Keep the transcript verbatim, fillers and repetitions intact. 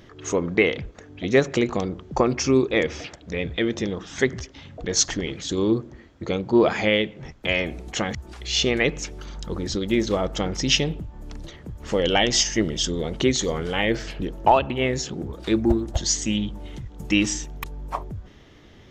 from there. So you just click on Control F, then everything will fit the screen. So you can go ahead and transition it. Okay, so this is our transition for a live streaming. So in case you're on live, the audience will be able to see this